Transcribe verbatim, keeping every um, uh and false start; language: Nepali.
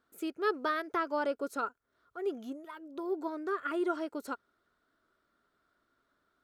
सिटमा बान्ता गरेको छ अनि घिनलाग्दो गन्ध आइरहेको छ।